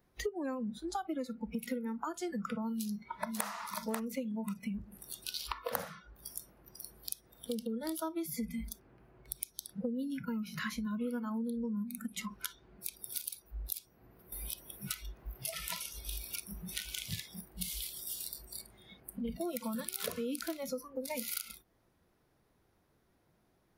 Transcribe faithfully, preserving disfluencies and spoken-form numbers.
하트 모양 손잡이를 잡고 비틀면 빠지는 그런 모양새인 것 같아요. 요거는 서비스드. 봄이니까 역시 다시 나비가 나오는구만. 그쵸? 그리고 이거는 메이큰에서 산 건데